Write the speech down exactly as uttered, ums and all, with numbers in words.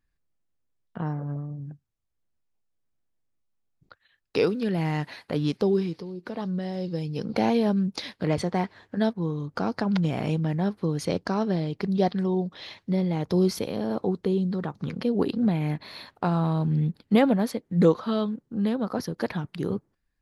Ờ, kiểu như là tại vì tôi thì tôi có đam mê về những cái um, gọi là sao ta, nó vừa có công nghệ mà nó vừa sẽ có về kinh doanh luôn, nên là tôi sẽ ưu tiên tôi đọc những cái quyển mà um, nếu mà nó sẽ được hơn nếu mà có sự kết hợp giữa